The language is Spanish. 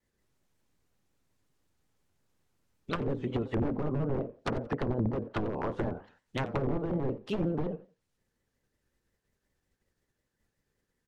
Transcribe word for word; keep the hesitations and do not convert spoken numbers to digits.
No, eso yo sí me acuerdo de prácticamente todo. O sea, me acuerdo desde el kinder